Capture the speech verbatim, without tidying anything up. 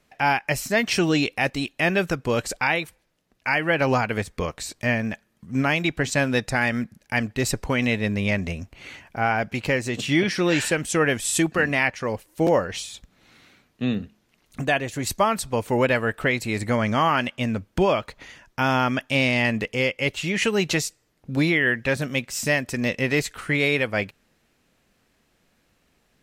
uh, essentially at the end of the books, I I read a lot of his books, and ninety percent of the time I'm disappointed in the ending uh, because it's usually some sort of supernatural force mm. that is responsible for whatever crazy is going on in the book. Um, and it, it's usually just weird, doesn't make sense, and it, it is creative, I guess.